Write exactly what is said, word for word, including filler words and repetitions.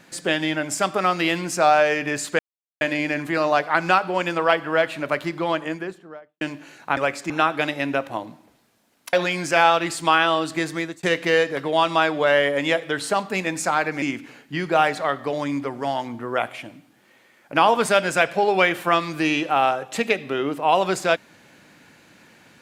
spinning and something on the inside is spinning and feeling like I'm not going in the right direction. If I keep going in this direction, I'm like, Steve, not going to end up home. He leans out, he smiles, gives me the ticket, I go on my way, and yet there's something inside of me. You guys are going the wrong direction. And all of a sudden, as I pull away from the uh, ticket booth, all of a sudden,